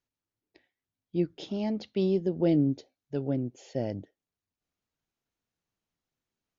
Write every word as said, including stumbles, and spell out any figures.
"You can't be the wind," the wind said.